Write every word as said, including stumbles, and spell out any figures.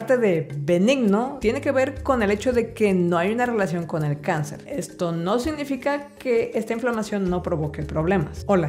de benigno tiene que ver con el hecho de que no hay una relación con el cáncer. Esto no significa que esta inflamación no provoque problemas. Hola,